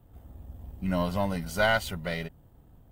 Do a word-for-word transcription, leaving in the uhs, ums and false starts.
you know, is only exacerbated